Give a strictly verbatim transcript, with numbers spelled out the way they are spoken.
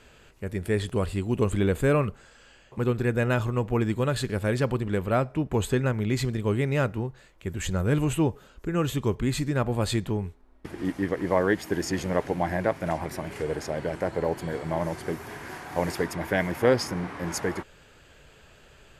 για την θέση του αρχηγού των φιλελευθέρων, με τον τριανταενάχρονο πολιτικό να ξεκαθαρίζει από την πλευρά του πως θέλει να μιλήσει με την οικογένειά του και τους συναδέλφους του πριν οριστικοποιήσει την απόφασή του. If, if I reach the decision that I put my hand up, then I'll have something further to say about that. But ultimately, at the moment, I'll speak. I want to speak to my family first and, and speak to.